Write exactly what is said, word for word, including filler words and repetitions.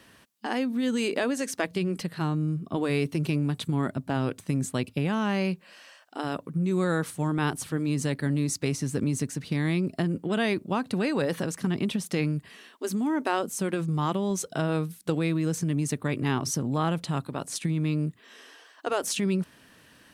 I really, I was expecting to come away thinking much more about things like A I, uh, newer formats for music or new spaces that music's appearing. And what I walked away with, that was kind of interesting, was more about sort of models of the way we listen to music right now. So a lot of talk about streaming, about streaming.